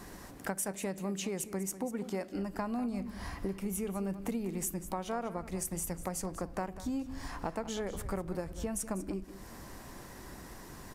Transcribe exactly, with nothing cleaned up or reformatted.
Как сообщают в эм че эс по республике, накануне ликвидированы три лесных пожара в окрестностях поселка Тарки, а также в Карабудакенском и